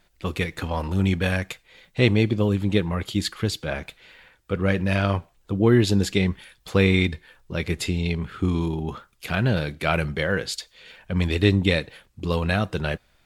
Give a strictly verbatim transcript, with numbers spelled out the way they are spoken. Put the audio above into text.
They'll get Kevon Looney back. Hey, maybe they'll even get Marquise Chris back. But right now, the Warriors in this game played like a team who kind of got embarrassed. I mean, they didn't get blown out the night